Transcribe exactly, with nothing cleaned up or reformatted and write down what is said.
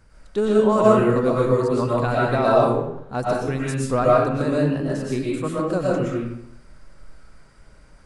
The order, however, was not carried out, as the prince bribed the men and escaped from the country.